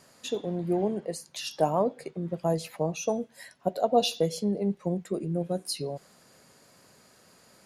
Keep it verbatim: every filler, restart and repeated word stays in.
Die Europäische Union ist stark im Bereich Forschung, hat aber Schwächen in puncto Innovation.